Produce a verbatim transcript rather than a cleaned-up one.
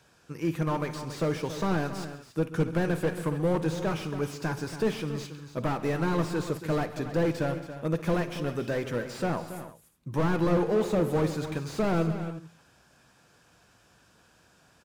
economics and social science that could benefit from more discussion with statisticians about the analysis of collected data and the collection of the data itself. Bradlow also voices concern